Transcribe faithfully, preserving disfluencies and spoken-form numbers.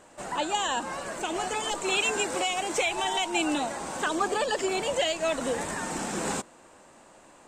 అయ్యా సముద్రంలో క్లీనింగ్ ఇప్పుడు ఎవరు చేయమలేదు నిన్ను, సముద్రంలో క్లీనింగ్ చేయకూడదు.